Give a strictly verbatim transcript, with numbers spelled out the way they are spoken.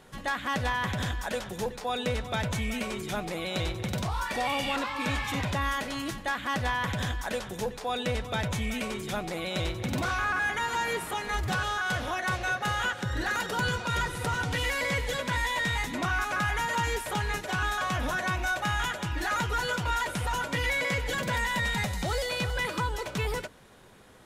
तहरा अरे भोपले बाचीज हमें कौन पिचकारी तहरा अरे भोपले बाचीज हमें मार सन गाढ़ रंगवा लागल बा समीज में मार सन गाढ़ रंगवा लागल बा समीज में होली में हम के